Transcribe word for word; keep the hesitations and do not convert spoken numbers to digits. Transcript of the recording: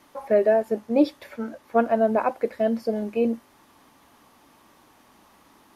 Die Hauptfelder sind nicht voneinander abgetrennt, sondern gehen